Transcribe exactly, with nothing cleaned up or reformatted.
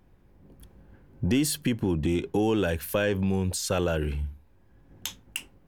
Dis people dey owe like five months salary.